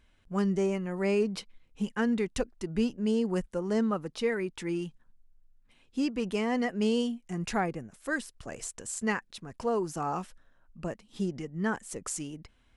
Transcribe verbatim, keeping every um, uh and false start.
One day in a rage, he undertook to beat me with the limb of a cherry tree. He began at me and tried in the first place to snatch my clothes off, but he did not succeed.